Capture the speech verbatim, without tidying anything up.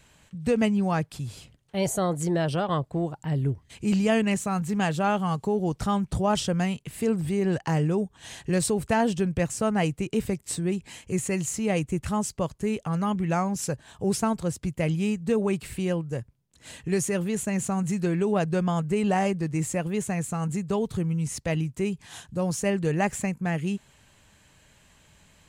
de Maniwaki. Incendie majeur en cours à l'eau. Il y a un incendie majeur en cours au trente-trois chemin Fieldville à l'eau. Le sauvetage d'une personne a été effectué et celle-ci a été transportée en ambulance au centre hospitalier de Wakefield. Le service incendie de l'eau a demandé l'aide des services incendie d'autres municipalités, dont celle de Lac-Sainte-Marie,